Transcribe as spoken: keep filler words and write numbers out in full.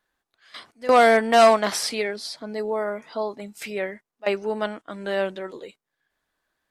They were known as seers, and they were held in fear by women and the elderly.